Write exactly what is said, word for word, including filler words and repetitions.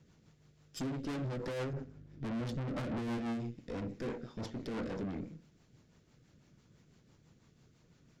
Kim Tian Hotel, the National Art Gallery and Third Hospital Avenue.